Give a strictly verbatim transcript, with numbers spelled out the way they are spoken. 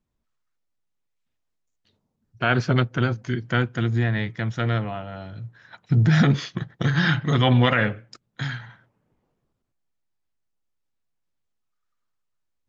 انت عارف سنة تلات تلات آلاف دي يعني كام سنة على قدام؟ رقم مرعب.